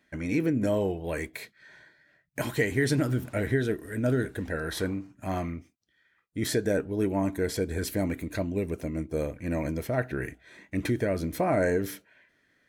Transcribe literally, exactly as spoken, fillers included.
I mean, even though like, okay, here's another, uh, here's a, another comparison. Um, you said that Willy Wonka said his family can come live with him in the, you know, in the factory. In two thousand five,